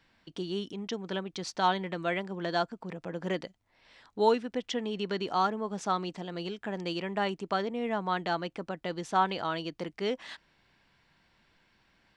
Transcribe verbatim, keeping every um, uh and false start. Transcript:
அறிக்கையை இன்று முதலமைச்சர் ஸ்டாலினிடம் வழங்க உள்ளதாக கூறப்படுகிறது. ஓய்வு பெற்ற நீதிபதி ஆறுமுகசாமி தலைமையில் கடந்த இரண்டாயிரத்தி பதினேழாம் ஆண்டு அமைக்கப்பட்ட விசாரணை ஆணையத்திற்கு